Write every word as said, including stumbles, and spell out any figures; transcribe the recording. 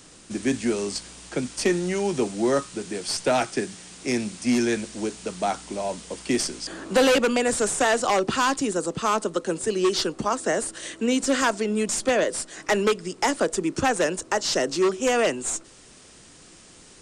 individuals continue the work that they've started in dealing with the backlog of cases. The Labour Minister says all parties, as a part of the conciliation process, need to have renewed spirits and make the effort to be present at scheduled hearings.